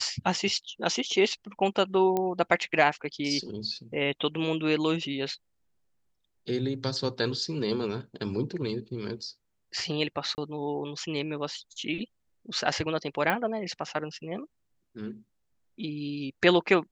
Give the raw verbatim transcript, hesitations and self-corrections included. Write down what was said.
assisti, assisti esse por conta do, da parte gráfica que Sim, sim. é, todo mundo elogia. Ele passou até no cinema, né? É muito lindo, Kimetsu. Sim, ele passou no, no cinema, eu assisti o- a segunda temporada, né? Eles passaram no cinema. Hum. E pelo que eu,